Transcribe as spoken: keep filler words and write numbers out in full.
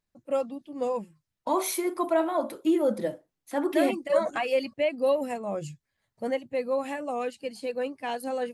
o produto novo. Oxe, ele comprava outro. E outra, sabe o que Não, é? então, aí ele pegou o relógio. Quando ele pegou o relógio, que ele chegou em casa, o relógio